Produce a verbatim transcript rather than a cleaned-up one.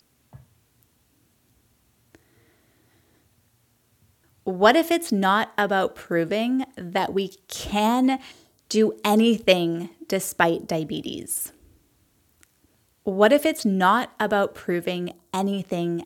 What if it's not about proving that we can do anything despite diabetes? What if it's not about proving anything